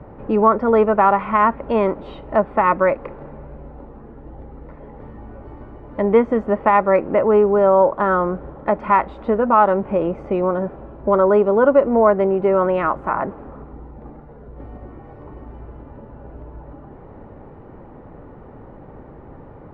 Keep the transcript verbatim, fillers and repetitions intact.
You want to leave about a half inch of fabric. And this is the fabric that we will um, attach to the bottom piece. So you want to want to leave a little bit more than you do on the outside.